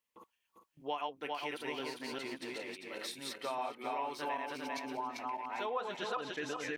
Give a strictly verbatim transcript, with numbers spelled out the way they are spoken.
what the kids were listening to today, like Snoop Dogg, Rose, and everything. So it wasn't just something physical.